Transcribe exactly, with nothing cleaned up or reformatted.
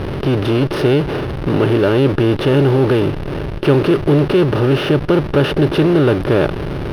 की जीत से महिलाएं बेचैन हो गईं, क्योंकि उनके भविष्य पर प्रश्न चिन्ह लग गया।